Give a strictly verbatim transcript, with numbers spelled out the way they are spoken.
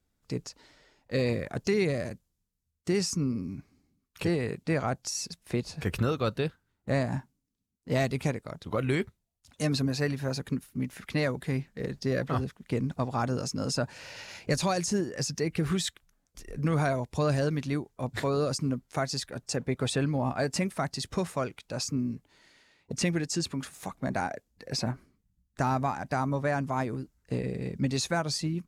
det. Øh, og det er, det er sådan, det, det er ret fedt. Kan knæet godt det? Ja, ja. Ja, det kan det godt. Du kan godt løbe? Jamen, som jeg sagde lige før, så kn- mit knæ er okay. Det er blevet ja. genoprettet og sådan noget. Så jeg tror altid, altså det kan huske, nu har jeg jo prøvet at have mit liv, og prøvet at sådan, faktisk at tage begå selvmord. Og jeg tænkte faktisk på folk, der sådan, jeg tænkte på det tidspunkt, fuck man, der, altså, der, var, der må være en vej ud. Øh, men det er svært at sige,